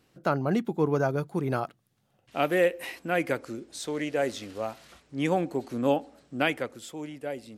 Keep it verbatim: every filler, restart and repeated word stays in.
தான் மன்னிப்பு கோருவதாக கூறினார். 安倍内閣総理大臣は日本国の内閣総理大臣